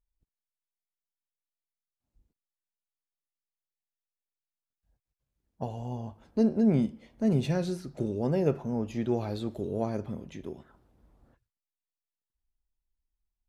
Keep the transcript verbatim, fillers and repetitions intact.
哦，那那你那你现在是国内的朋友居多，还是国外的朋友居多呢？